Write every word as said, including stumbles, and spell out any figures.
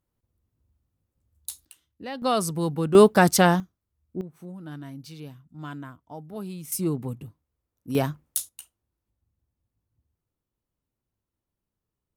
Lagos bụ obodo kacha ukwu na Nigeria mana ọ bụghị isi obodo ya.